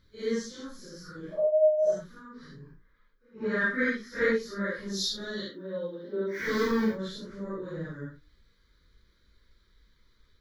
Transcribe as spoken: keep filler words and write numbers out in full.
It is just as good as a fountain, giving a free space where it can spread at will with no training or support whatever.